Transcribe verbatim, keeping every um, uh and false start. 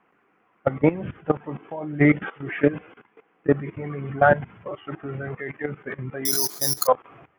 Against the Football League Crucials, they became England's first representatives in the European Cup.